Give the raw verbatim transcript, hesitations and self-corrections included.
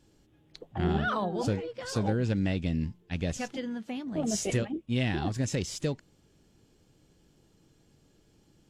Uh, oh, well, so, there you go. So there is a Megan, I guess. Kept it in the family. Still, yeah, I was going to say still.